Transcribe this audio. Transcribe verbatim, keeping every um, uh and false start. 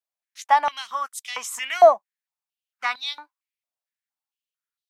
下の魔法使いスノーだにゃん。